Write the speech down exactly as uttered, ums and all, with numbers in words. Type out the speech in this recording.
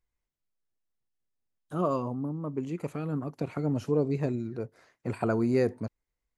اه اه هم هم بلجيكا فعلا اكتر حاجة مشهورة بيها ال- الحلويات.